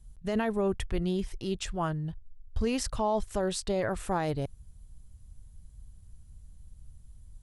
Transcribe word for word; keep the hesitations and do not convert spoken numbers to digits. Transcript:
Then I wrote beneath each one, "Please call Thursday or Friday."